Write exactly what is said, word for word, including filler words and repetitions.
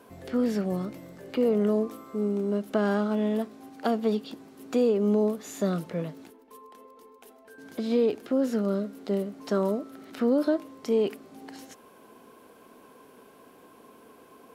besoin que l'on me parle avec des mots simples. J'ai besoin de temps pour des